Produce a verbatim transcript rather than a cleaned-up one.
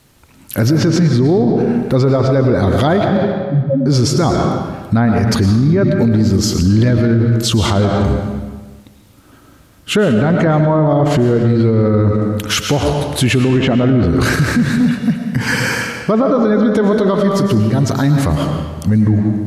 Also ist es nicht so, dass er das Level erreicht, ist es da. Nein, er trainiert, um dieses Level zu halten. Schön, danke Herr Meurer für diese sportpsychologische Analyse. Was hat das denn jetzt mit der Fotografie zu tun? Ganz einfach. Wenn du